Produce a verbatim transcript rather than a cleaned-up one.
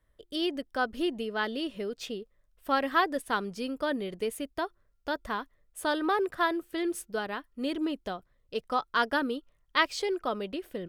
ଇଦ୍ କଭି ଦିୱାଲୀ' ହେଉଛି ଫରହାଦ୍ ସାମ୍‌ଜୀଙ୍କ ନିର୍ଦ୍ଦେଶିତ ତଥା ସଲମାନ ଖାନ୍ ଫିଲ୍ମସ୍ ଦ୍ୱାରା ନିର୍ମିତ ଏକ ଆଗାମୀ ଆକ୍ସନ୍ କମେଡି ଫିଲ୍ମ ।